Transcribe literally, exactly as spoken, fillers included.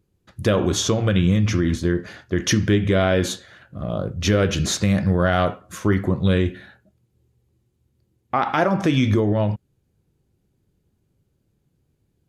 dealt with so many injuries. They're, they're two big guys. Uh, Judge and Stanton were out frequently. I, I don't think you go wrong